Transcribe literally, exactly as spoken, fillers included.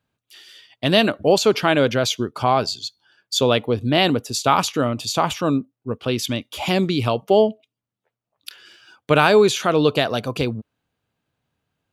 And then also trying to address root causes. So like with men with testosterone, testosterone replacement can be helpful, but I always try to look at like, okay,